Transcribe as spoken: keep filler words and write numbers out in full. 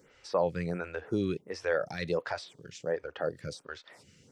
solving, and then the who is their ideal customers, right? Their target customers.